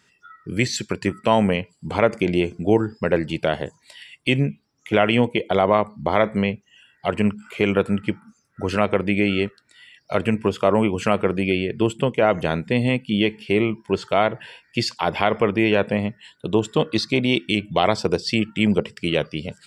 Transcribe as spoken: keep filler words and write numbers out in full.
विश्व प्रतियोगिताओं में भारत के लिए गोल्ड मेडल जीता है। इन खिलाड़ियों के अलावा भारत में अर्जुन खेल रत्न की घोषणा कर दी गई है, अर्जुन पुरस्कारों की घोषणा कर दी गई है। दोस्तों, क्या आप जानते हैं कि ये खेल पुरस्कार किस आधार पर दिए जाते हैं? तो दोस्तों, इसके लिए एक बारह सदस्यीय टीम गठित की जाती है।